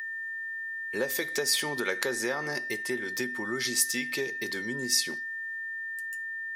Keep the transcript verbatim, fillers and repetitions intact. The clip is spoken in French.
L'affectation de la caserne était le dépôt logistique et de munitions.